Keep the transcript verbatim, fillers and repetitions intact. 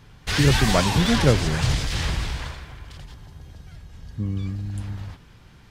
이거 좀 많이 힘들더라고요. 음.